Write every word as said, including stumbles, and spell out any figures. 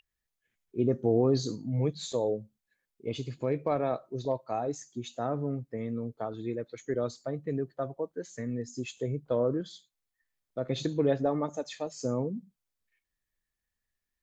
e depois muito sol. E a gente foi para os locais que estavam tendo um caso de leptospirose para entender o que estava acontecendo nesses territórios, para que a gente pudesse dar uma satisfação